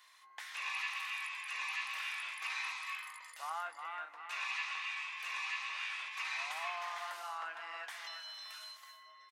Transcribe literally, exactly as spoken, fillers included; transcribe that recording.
Guardian.